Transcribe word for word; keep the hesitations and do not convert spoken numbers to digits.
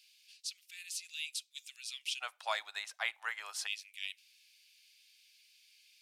Some fantasy leagues with the resumption of play with these eight regular season games.